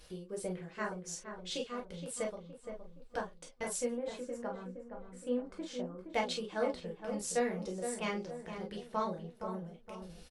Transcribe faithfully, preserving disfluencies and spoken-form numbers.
He was in her house. She had been civil. But, as soon as she was gone, it seemed to show that she held her concerned in the scandal that had befallen Thornwick.